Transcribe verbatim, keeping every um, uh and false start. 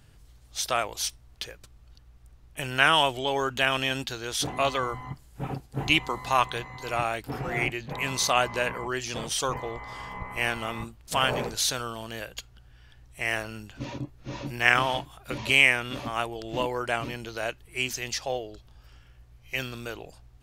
stylus tip. And now I've lowered down into this other deeper pocket that I created inside that original circle, and I'm finding the center on it. And now again I will lower down into that eighth inch hole in the middle.